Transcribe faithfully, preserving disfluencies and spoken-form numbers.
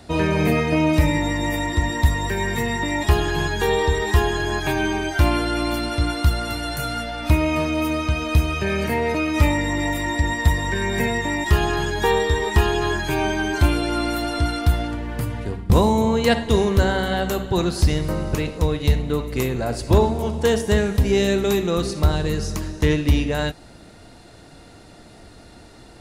Voy a tu lado por siempre, oyendo que las voces del cielo y los mares te ligan.